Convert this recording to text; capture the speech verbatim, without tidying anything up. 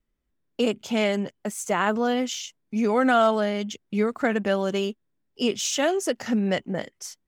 It can establish your knowledge, your credibility. It shows a commitment